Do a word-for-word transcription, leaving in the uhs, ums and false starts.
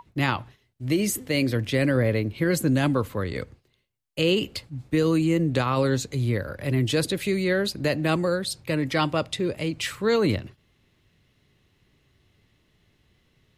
Now, these things are generating, here's the number for you, eight billion dollars a year. And in just a few years, that number's going to jump up to a trillion.